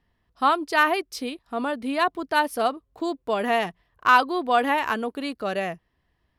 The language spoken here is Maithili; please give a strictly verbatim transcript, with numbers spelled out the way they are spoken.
हम चाहैत छी हमर धिया पूता सब खूब पढ़य, आगू बढ़य आ नौकरी करय।